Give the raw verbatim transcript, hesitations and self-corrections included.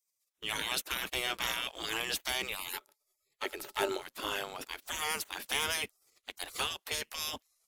You're just talking about wanting to spend, you know, I can spend more time with my friends, my family. I can help people.